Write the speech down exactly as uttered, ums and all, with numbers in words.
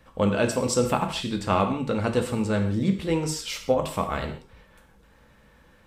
Und als wir uns dann verabschiedet haben, dann hat er von seinem Lieblingssportverein